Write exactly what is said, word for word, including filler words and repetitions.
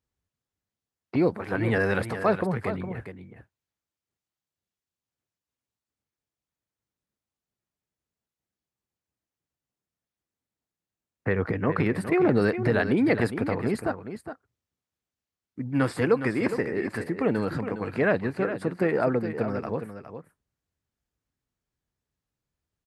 Tío, pues la niña de The Last of Us, ¿cómo que niña? niña? Pero que no, que yo te estoy hablando de, de la niña que es protagonista. No sé lo que dice, te estoy poniendo un ejemplo cualquiera. Yo solo solo te hablo del tono de la voz.